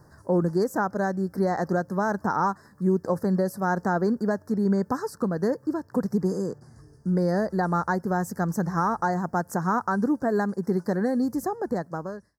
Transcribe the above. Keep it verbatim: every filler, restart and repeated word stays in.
ඔවුන්ගේ සාපරාධී ක්‍රියා ඇතුළත් වාර්තා යූත් ඔෆෙන්ඩර්ස් වාර්තාවෙන් ඉවත් කිරීමේ පහසුකමද ඉවත් කොට තිබේ. මෙය ළමා අයිතිවාසිකම් සඳහා අයහපත් සහ අඳුරු පැල්ලම් ඉතිරි කරන නීති සම්මතයක් බව